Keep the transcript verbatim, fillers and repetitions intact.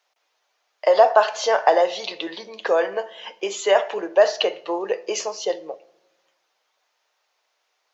Elle appartient à la ville de Lincoln et sert pour le basket-ball essentiellement.